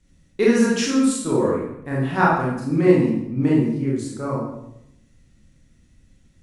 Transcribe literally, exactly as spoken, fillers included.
It is a true story and happened many, many years ago.